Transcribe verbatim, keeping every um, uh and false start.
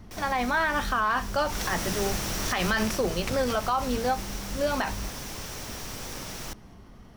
อะไรมากนะคะก็อาจจะดูไขมันสูงนิดนึงแล้วก็มีเรื่องเรื่องแบบ